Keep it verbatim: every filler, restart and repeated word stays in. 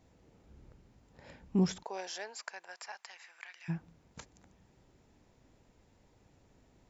мужское женское двадцатое февраля